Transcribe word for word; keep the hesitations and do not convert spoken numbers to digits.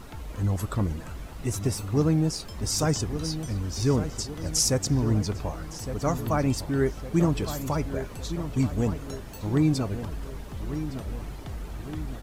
and overcoming them. It's this willingness, decisiveness, and resilience that sets Marines apart. With our fighting spirit, we don't just fight battles, we win them. Marines are the